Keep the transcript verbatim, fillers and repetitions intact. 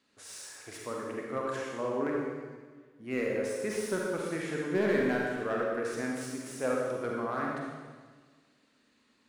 His body cocked slowly. Yes, this supposition very naturally presents itself to the mind.